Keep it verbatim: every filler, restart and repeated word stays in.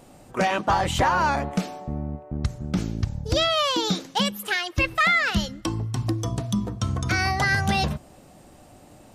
Grandpa Shark. Yay! It's time for fun!